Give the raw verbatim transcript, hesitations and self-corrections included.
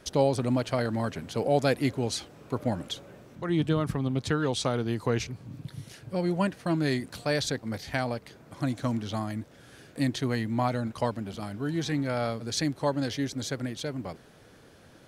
stalls at a much higher margin. So all that equals performance. What are you doing from the material side of the equation? Well, we went from a classic metallic honeycomb design into a modern carbon design. We're using uh, the same carbon that's used in the seven eighty-seven, by the way.